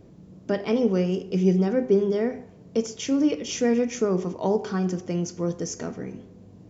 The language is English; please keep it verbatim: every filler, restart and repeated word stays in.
But anyway, if you've never been there, it's truly a treasure trove of all kinds of things worth discovering.